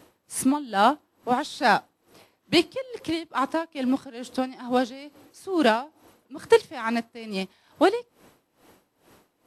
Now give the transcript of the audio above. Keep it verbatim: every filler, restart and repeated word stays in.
اسم الله وعشاق. بكل كليب اعطاك المخرج توني قهوجي صوره مختلفه عن الثانيه، ولكن